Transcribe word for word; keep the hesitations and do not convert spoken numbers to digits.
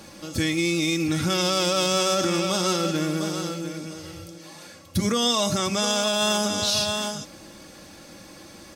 این هر منه تو راهمش